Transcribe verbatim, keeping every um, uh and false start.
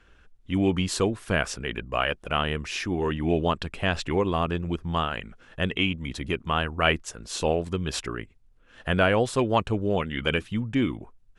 You will be so fascinated by it that I am sure you will want to cast your lot in with mine and aid me to get my rights and solve the mystery. And I also want to warn you that if you do,